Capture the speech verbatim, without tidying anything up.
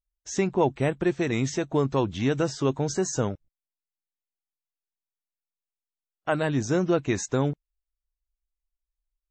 sem qualquer preferência quanto ao dia da sua concessão. Analisando a questão